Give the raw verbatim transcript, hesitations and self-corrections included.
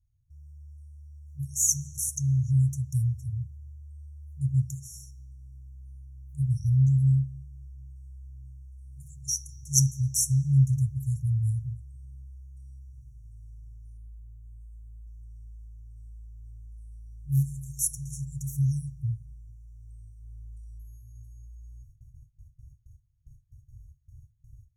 Ik zit stil hier te denken over dich, over andere, over bestimmte Situationen, die dir begegnen werden. Wie wirst du dich heute verhalten?